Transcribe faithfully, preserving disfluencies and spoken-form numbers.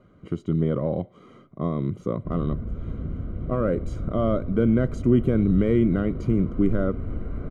interest in me at all. Um, so I don't know. All right. Uh, the next weekend, May nineteenth, we have